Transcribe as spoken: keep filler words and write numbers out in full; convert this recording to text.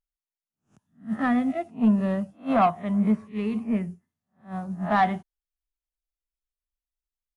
A talented singer, he often displayed his uh, baritone